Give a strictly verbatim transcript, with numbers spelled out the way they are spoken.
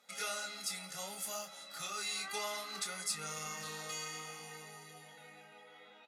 干净头发可以光着脚。